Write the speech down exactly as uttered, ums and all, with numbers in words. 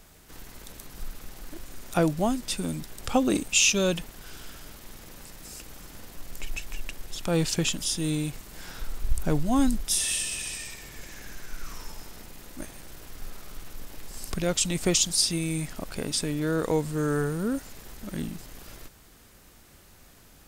I want to, probably should, spy efficiency, I want production efficiency. Okay, so you're over, are you,